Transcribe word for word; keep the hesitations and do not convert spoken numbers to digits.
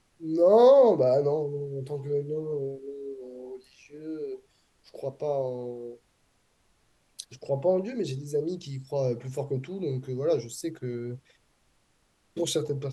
Non, bah non, non, en tant que non, non, non, religieux, je crois pas en, je crois pas en Dieu, mais j'ai des amis qui y croient plus fort que tout, donc euh, voilà, je sais que pour certaines personnes.